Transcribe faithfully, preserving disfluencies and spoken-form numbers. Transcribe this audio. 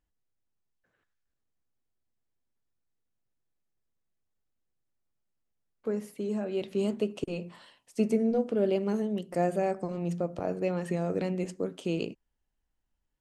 Pues sí, Javier, fíjate que estoy teniendo problemas en mi casa con mis papás demasiado grandes porque